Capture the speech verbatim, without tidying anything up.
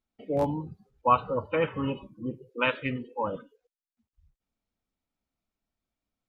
Rome was a favorite with Latin poets.